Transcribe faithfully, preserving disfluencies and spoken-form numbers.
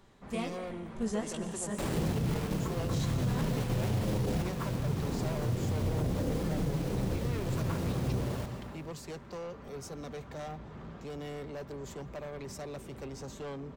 Then possess me suddenly. Y por cierto, el CERNAPESCA tiene la atribución para realizar la fiscalización